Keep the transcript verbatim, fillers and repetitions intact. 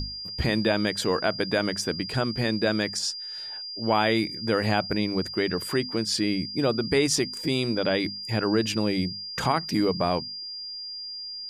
pandemics or epidemics that become pandemics, why they're happening with greater frequency. You know, the basic theme that I had originally talked to you about